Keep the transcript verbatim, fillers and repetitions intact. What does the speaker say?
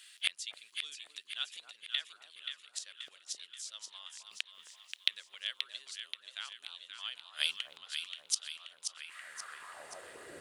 Hence he concluded that nothing can ever be known except what is in some mind, and that whatever is known without me in my mind must be in some other mind.